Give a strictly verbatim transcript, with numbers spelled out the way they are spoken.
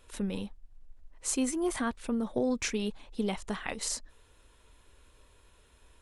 for me. Seizing his hat from the hall tree, he left the house.